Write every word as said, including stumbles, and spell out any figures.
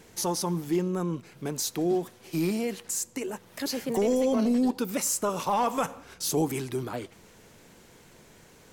Sånn som vinden, men står helt stille. Gå mot Vesterhavet, så vil du meg